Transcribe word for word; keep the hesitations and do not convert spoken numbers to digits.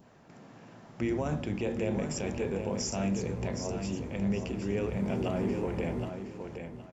We want to get them excited about science and technology and make it real and alive for them.